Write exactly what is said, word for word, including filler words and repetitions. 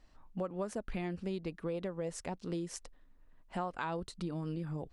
What was apparently the greater risk at least held out the only hope.